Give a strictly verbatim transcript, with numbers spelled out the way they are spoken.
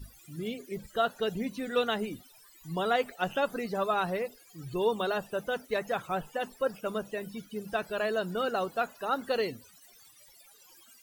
मी इतका कधी चिडलो नाही. मला एक असा फ्रीज हवा आहे जो मला सतत त्याच्या हास्यास्पद समस्यांची चिंता करायला न लावता काम करेल.